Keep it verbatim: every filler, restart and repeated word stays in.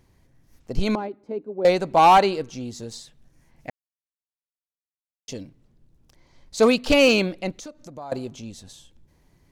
that he might take away the body of Jesus. So he came and took the body of Jesus.